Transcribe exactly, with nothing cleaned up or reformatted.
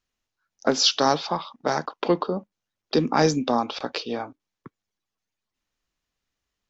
als Stahlfachwerkbrücke dem Eisenbahnverkehr.